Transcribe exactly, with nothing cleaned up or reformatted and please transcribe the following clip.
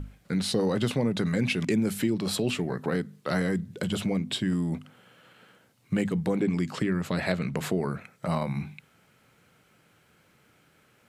And so I just wanted to mention, in the field of social work, right, I, I just want to make abundantly clear, if I haven't before, um,